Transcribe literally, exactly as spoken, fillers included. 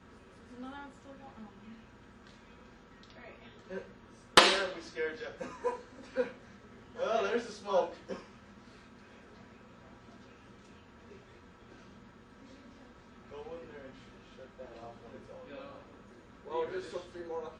Another one's still going on. Alright. Yeah, we scared you. Oh, there's the smoke. Go in there and shut that off when it's all done. Well, just took three more left.